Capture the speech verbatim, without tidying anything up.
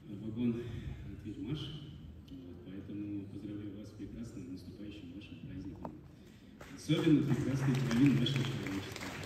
Вагон Тверь-Маш, поэтому поздравляю вас с прекрасным наступающим вашим праздником. Особенно прекрасный половин нашего человечества.